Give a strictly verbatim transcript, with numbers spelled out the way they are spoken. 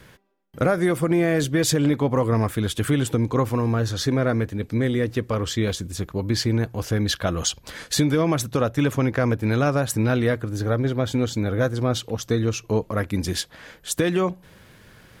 Ραδιοφωνία Ες Μπι Ες, ελληνικό πρόγραμμα, φίλες και φίλοι. Στο μικρόφωνο μαζί σήμερα με την επιμέλεια και παρουσίαση της εκπομπής είναι ο Θέμης Καλός. Συνδεόμαστε τώρα τηλεφωνικά με την Ελλάδα. Στην άλλη άκρη της γραμμής μας είναι ο συνεργάτης μας, ο Στέλιος ο Ρακίντζης. Στέλιο.